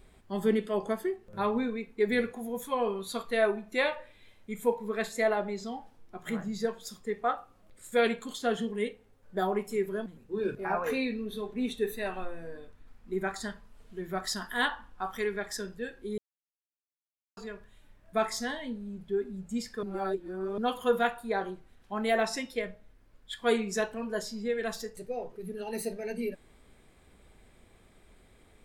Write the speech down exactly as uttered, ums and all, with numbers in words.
On venait pas au café? Ah oui, oui. Il y avait le couvre-feu, on sortait à huit heures. Il faut que vous restiez à la maison. Après ouais. dix heures, vous ne sortez pas. Il faut faire les courses la journée. Ben, on était vraiment... Oui. Et ah, après, oui. ils nous obligent de faire euh, les vaccins. Le vaccin un, après le vaccin deux. Et le vaccin, ils, de, ils disent qu'il y a une autre vague qui arrive. On est à la cinquième. Je crois qu'ils attendent la sixième et la septième. C'est pas que tu nous enlèves cette maladie. Là.